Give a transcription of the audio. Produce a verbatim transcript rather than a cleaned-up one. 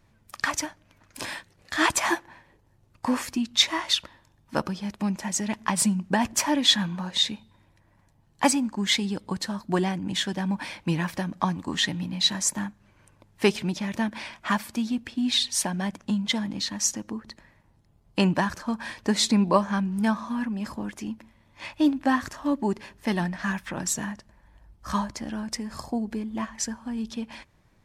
قدم قدم گفتی چشم و باید منتظر از این بدترشم باشی. از این گوشه ی اتاق بلند می شدم و می رفتم آن گوشه می نشستم. فکر می کردم هفته پیش صمد اینجا نشسته بود. این وقتها داشتیم با هم نهار می خوردیم. این وقتها بود فلان حرف را زد. خاطرات خوب لحظه هایی که